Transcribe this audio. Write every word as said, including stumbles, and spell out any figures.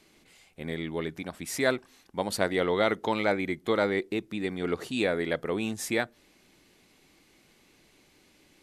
En el boletín oficial vamos a dialogar con la directora de epidemiología de la provincia,